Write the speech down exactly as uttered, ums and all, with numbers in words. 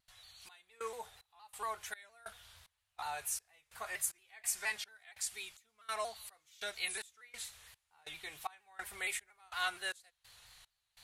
my new off-road trailer. Uh, it's a, it's the X-Venture X V two model from Schutt Industries. Uh, you can find more information about, on this at